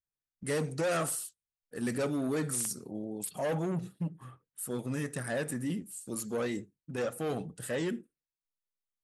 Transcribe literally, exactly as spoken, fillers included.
جايب ضعف اللي جابه ويجز واصحابه في اغنية يا حياتي دي في اسبوعين ضعفهم، تخيل.